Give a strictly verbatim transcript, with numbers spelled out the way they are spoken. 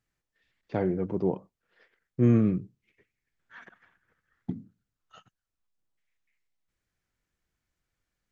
下雨的不多。嗯，